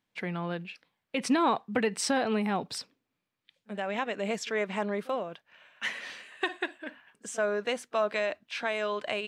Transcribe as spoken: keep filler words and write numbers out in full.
true knowledge. It's not, but it certainly helps. And there we have it, the history of Henry Ford. So this boggart trailed a